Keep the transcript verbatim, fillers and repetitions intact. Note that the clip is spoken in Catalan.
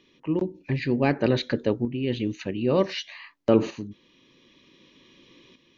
El club ha jugat a les categories inferiors del futbol.